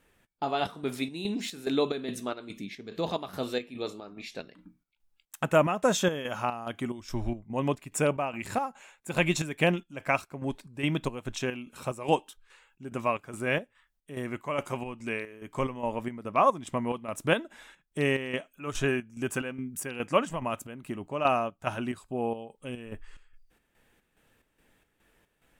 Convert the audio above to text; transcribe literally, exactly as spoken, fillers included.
אבל אנחנו מבינים שזה לא באמת זמן אמיתי, שבתוך המחזה כאילו הזמן משתנה. אתה אמרת שכאילו שהוא מאוד מאוד קיצר בעריכה, צריך להגיד שזה כן לקח כמות די מטורפת של חזרות לדבר כזה, וכל הכבוד לכל המעורבים בדבר, זה נשמע מאוד מעצבן, לא שלצלם סרט לא נשמע מעצבן, כאילו כל התהליך פה